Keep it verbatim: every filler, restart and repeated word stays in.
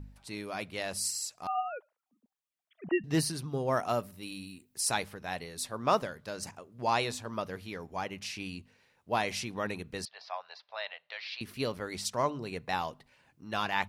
to, I guess, uh, this is more of the cipher that is her mother. Does why is her mother here? Why did she? Why is she running a business on this planet? Does she feel very strongly about not acting